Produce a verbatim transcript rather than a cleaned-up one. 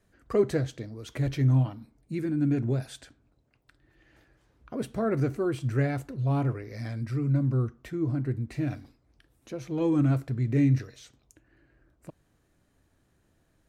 Protesting was catching on, even in the Midwest. I was part of the first draft lottery and drew number two hundred ten, just low enough to be dangerous.